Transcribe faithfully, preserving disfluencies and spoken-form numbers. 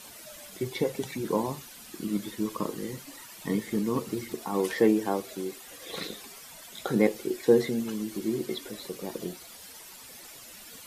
To check if you are, you just look up there, and if you're not, this I will show you how to connect it. First thing you need to do is press the black link.